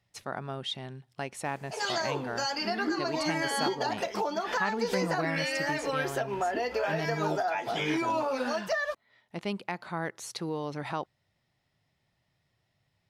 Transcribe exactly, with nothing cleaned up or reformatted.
for emotion, like sadness or anger, that we tend to sublimate. How do we bring awareness to these feelings and then move through them? I think Eckhart's tools are helpful.